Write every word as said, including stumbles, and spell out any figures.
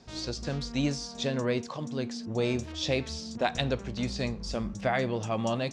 systems. These generate complex wave shapes that end up producing some variable harmonics.